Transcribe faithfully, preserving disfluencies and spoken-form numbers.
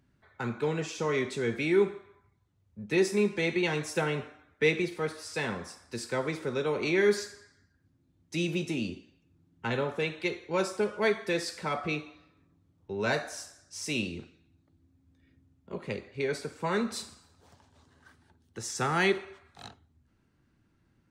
I'm going to show you to review Disney Baby Einstein Baby's First Sounds, Discoveries for Little Ears, D V D. I don't think it was the right disc copy. Let's see. Okay, here's the front, the side,